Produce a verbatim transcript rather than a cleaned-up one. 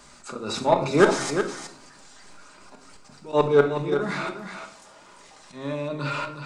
For the small gear, here, ball bearing here, and